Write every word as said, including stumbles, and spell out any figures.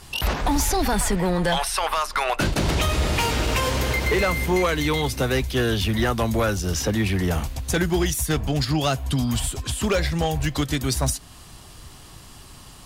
En cent vingt secondes. En cent vingt secondes. Et l'info à Lyon, c'est avec Julien d'Amboise. Salut Julien. Salut Boris, bonjour à tous. Soulagement du côté de Saint-Cyr.